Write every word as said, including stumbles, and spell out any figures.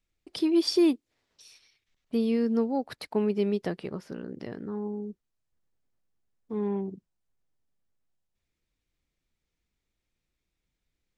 厳しいっていうのを口コミで見た気がするんだよな。うん。